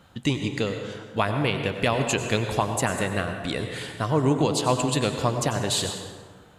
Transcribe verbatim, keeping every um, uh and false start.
定一个完美的标准跟框架在那边，然后如果超出这个框架的时候，